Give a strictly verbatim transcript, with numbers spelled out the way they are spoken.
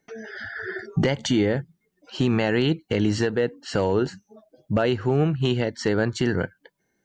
That year, he married Elizabeth Sauls, by whom he had seven children.